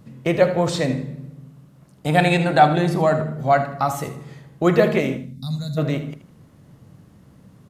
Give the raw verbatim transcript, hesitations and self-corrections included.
এটা কোশ্চেন, এখানে কিন্তু ডাব্লিউএইচ ওয়ার্ড হোয়াট আছে, ওইটাকেই আমরা যদি